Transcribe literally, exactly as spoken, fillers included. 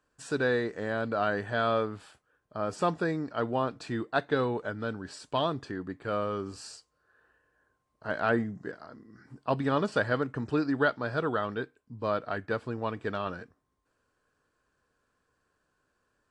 today, and I have uh, something I want to echo and then respond to, because I, I, I'll be honest, I haven't completely wrapped my head around it, but I definitely want to get on it.